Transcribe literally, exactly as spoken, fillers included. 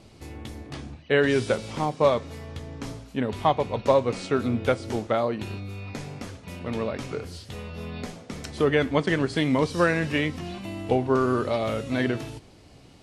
areas that pop up, you know, pop up above a certain decibel value when we're like this. So again, once again, we're seeing most of our energy over uh, negative